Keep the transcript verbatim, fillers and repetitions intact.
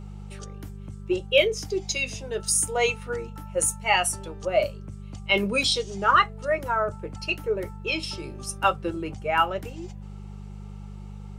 The institution of slavery has passed away, and we should not bring our particular issues of the legality,